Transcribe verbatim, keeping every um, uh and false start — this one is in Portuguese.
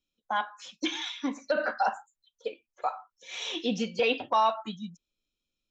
tá? Mas eu gosto de K-pop. E de J-pop, de